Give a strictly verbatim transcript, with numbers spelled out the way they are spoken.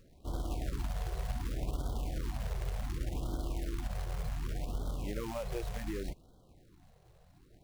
You know what, this video is